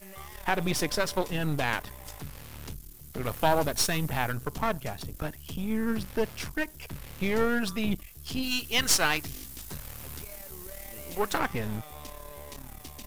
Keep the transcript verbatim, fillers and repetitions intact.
how to be successful in that. We're going to follow that same pattern for podcasting. But here's the trick. Here's the key insight. We're talking